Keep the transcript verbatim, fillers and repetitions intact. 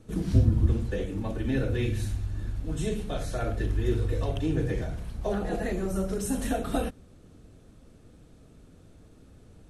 que o público não pegue numa primeira vez, um dia que passar a T V, alguém vai pegar. Alguém vai pegar os atores até agora.